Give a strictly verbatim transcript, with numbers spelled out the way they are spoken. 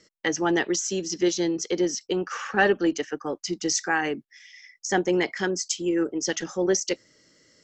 as one that receives visions, it is incredibly difficult to describe something that comes to you in such a holistic